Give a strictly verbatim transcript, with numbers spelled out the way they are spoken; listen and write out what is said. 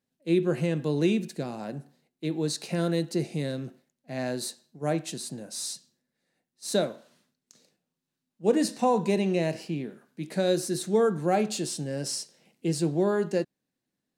Abraham believed God, it was counted to him as righteousness. So, what is Paul getting at here? Because this word righteousness is a word that